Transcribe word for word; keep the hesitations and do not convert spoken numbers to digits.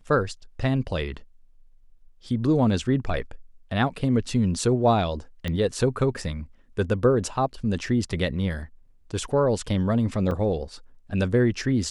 First, Pan played. He blew on his reed pipe, and out came a tune so wild and yet so coaxing that the birds hopped from the trees to get near. The squirrels came running from their holes, and the very trees